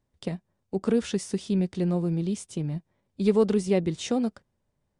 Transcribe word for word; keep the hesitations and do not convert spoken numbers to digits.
Укрывшись сухими кленовыми листьями, его друзья Бельчонок